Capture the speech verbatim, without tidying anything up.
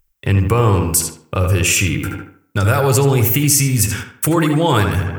and bones of his sheep. Now that was only Theses forty-one.